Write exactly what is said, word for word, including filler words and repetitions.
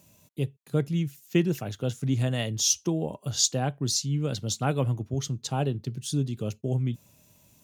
jeg kan godt lide fedtet faktisk også, fordi han er en stor og stærk receiver. Altså man snakker om, at han kunne bruge som tight end. Det betyder, at de kan også bruge ham i